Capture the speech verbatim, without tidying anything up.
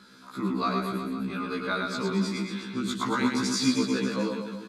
through life, and you know, they got it so easy. It was great to see what they go